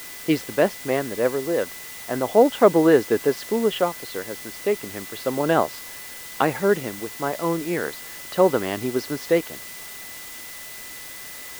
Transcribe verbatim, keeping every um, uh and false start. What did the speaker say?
He's the best man that ever lived, and the whole trouble is that this foolish officer has mistaken him for someone else. I heard him with my own ears tell the man he was mistaken.